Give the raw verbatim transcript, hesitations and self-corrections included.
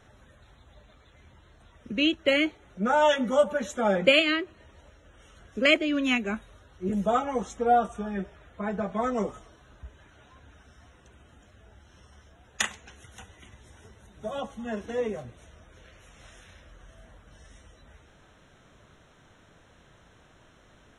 Bitte. Nein, Goppestein. Dejan, gledaj u njega. In Banovstraße, bei der Bahnhof. Dafner Dejan.